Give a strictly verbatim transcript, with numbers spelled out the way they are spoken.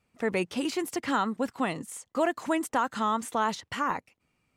for vacations to come with Quince. Go to quince.com slash pack